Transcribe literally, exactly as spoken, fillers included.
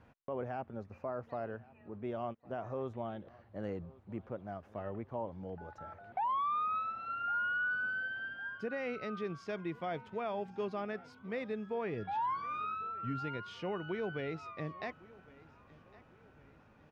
What would happen is the firefighter would be on that hose line and they'd be putting out fire. We call it a mobile attack. Today, Engine seventy-five twelve goes on its maiden voyage, using its short wheelbase and